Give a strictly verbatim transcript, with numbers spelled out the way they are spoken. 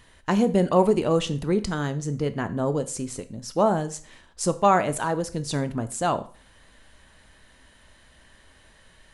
I had been over the ocean three times and did not know what seasickness was, so far as I was concerned myself.